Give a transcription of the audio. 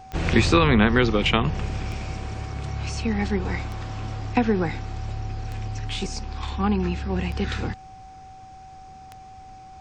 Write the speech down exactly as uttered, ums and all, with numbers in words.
Are you still having nightmares about Shauna? I see her everywhere. Everywhere. It's like she's haunting me for what I did to her.